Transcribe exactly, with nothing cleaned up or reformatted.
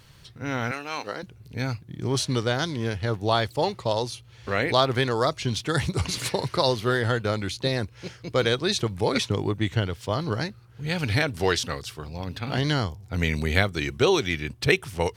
Yeah, I don't know. Right? Yeah. You listen to that and you have live phone calls. Right. A lot of interruptions during those phone calls, very hard to understand. But at least a voice note would be kind of fun, right? We haven't had voice notes for a long time. I know. I mean, we have the ability to take vo-